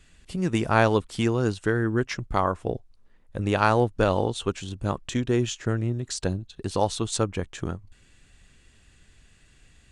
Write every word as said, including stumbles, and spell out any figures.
King of the Isle of Kela is very rich and powerful, and the Isle of Bells, which is about two days' journey in extent, is also subject to him.